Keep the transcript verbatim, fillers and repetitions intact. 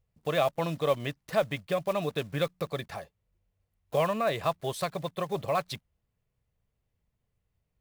ଉପରେ ଆପଣଙ୍କର ମିଥ୍ୟା ବିଜ୍ଞାପନ ମୋତେ ବିରକ୍ତ କରିଥାଏ। କ'ଣ ନା ଏହା ପୋଷାକପତ୍ରକୁ ଧଳା ଚି